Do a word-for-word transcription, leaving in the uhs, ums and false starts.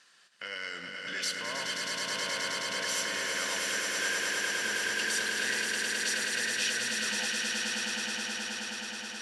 Euh, les sports, c'est en fait euh, le fait que certains, certains jeunes ne vont